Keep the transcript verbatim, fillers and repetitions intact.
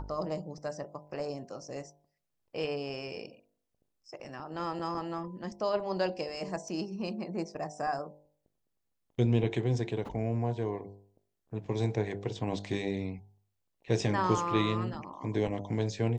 a todos les gusta hacer cosplay, entonces, eh, sí, no, no, no, no, no es todo el mundo el que ves así disfrazado. Pues mira que pensé que era como mayor el porcentaje de personas que, que hacían cosplay No, en- cuando no. iban a convenciones.